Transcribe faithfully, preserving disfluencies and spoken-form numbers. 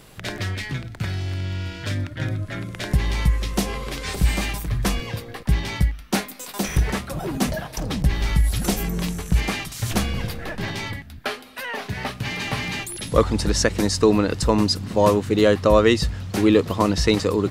Welcome to the second instalment of Tom's Viral Video Diaries, where we look behind the scenes at all the